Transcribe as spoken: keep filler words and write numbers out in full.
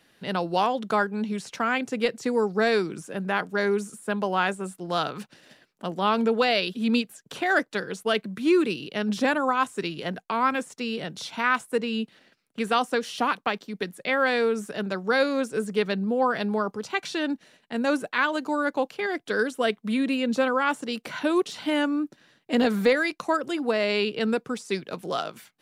in a walled garden who's trying to get to a rose, and that rose symbolizes love. Along the way, he meets characters like beauty and generosity and honesty and chastity. He's also shot by Cupid's arrows, and the rose is given more and more protection, and those allegorical characters like beauty and generosity coach him in a very courtly way in the pursuit of love.